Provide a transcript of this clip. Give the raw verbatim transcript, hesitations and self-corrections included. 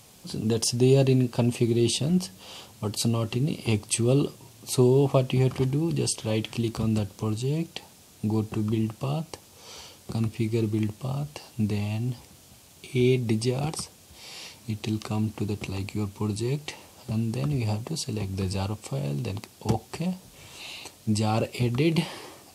So that's there in configurations, but it's not in actual. So what you have to do, just right click on that project, go to build path, configure build path, then add jars. It will come to that like your project, and then you have to select the jar file, then OK, jar added.